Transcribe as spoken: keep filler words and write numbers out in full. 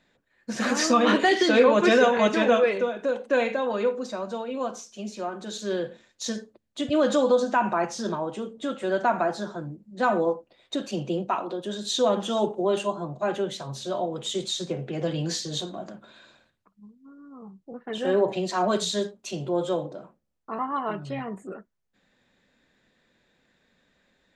所以，但是所以我觉得，我觉得，对对对，但我又不喜欢粥，因为我挺喜欢就是吃，就因为粥都是蛋白质嘛，我就就觉得蛋白质很让我就挺顶饱的，就是吃完之后不会说很快就想吃哦，我去吃点别的零食什么的，哦，我反正所以我平常会吃挺多肉的，哦这嗯。样子。